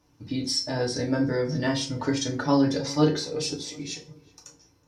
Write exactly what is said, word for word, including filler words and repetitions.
He competes as a member of the National Christian College Athletic Association.